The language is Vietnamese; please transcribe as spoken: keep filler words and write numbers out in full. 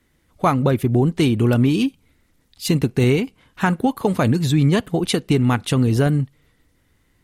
khoảng bảy phẩy bốn tỷ đô la Mỹ. Trên thực tế, Hàn Quốc không phải nước duy nhất hỗ trợ tiền mặt cho người dân.